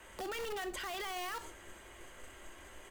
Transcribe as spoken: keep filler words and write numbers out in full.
กูไม่มีเงินใช้แล้ว